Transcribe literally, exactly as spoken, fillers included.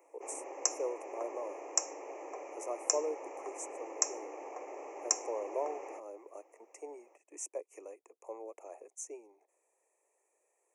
Thoughts filled my mind as I followed the priest from the room, and for a long time I continued to speculate upon what I had seen.